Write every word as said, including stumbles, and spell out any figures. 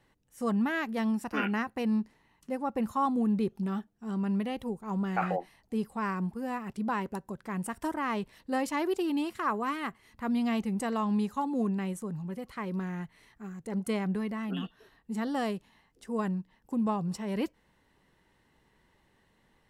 ส่วนมากยังสถานะเป็นเรียกว่าเป็นข้อมูลดิบเนาะเออมันไม่ได้ถูกเอามาตีความเพื่ออธิบายปรากฏการณ์สักเท่าไหร่เลยใช้วิธีนี้ค่ะว่าทำยังไงถึงจะลองมีข้อมูลในส่วนของประเทศไทยมาแจมแจมด้วยได้เนาะดิฉันเลยชวนคุณบอมชัยฤทธิ์